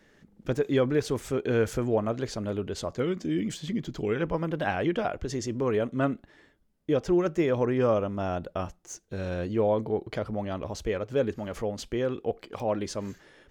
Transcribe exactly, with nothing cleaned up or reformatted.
För att jag blev så för, förvånad liksom när Ludde sa att det finns ingen tutorial. Jag bara, men den är ju där precis i början. Men jag tror att det har att göra med att eh, jag och kanske många andra har spelat väldigt många From-spel och har liksom